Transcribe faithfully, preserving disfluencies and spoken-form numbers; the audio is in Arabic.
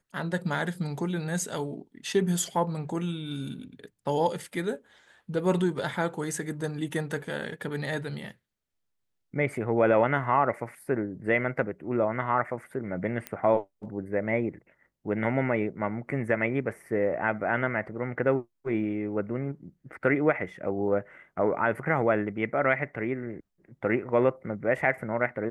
عندك معارف من كل الناس او شبه صحاب من كل الطوائف كده. ده برضو يبقى حاجة كويسة جدا ليك انت ك... كبني ادم يعني. ماشي. هو لو انا هعرف افصل زي ما انت بتقول، لو انا هعرف افصل ما بين الصحاب والزمايل، وان هم ما, ي... ما ممكن زمايلي بس ابقى انا معتبرهم كده ويودوني في طريق وحش، او او على فكرة هو اللي بيبقى رايح الطريق الطريق غلط ما بيبقاش عارف ان هو رايح طريق